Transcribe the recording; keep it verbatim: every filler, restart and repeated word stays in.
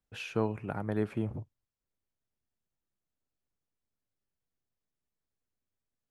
الشغل عامل ايه فيه؟